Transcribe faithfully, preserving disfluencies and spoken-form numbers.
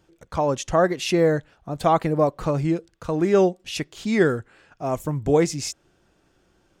college target share. I'm talking about Khalil, Khalil Shakir uh, from Boise State.